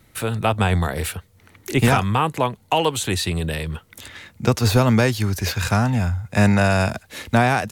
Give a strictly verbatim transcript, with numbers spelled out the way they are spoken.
Laat mij maar even. Ik ja. ga een maand lang alle beslissingen nemen. Dat was wel een beetje hoe het is gegaan, ja. En uh, nou ja,